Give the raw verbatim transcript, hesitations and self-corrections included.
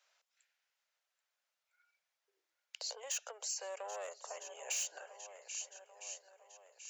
слишком сырое конечно